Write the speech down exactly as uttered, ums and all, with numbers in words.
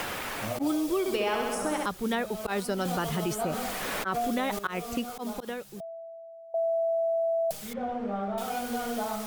কোনবোৰ বেয়া উৎসই আপোনাৰ উপাৰ্জনত বাধা দিছে? আপোনাৰ আৰ্থিক সম্পদৰ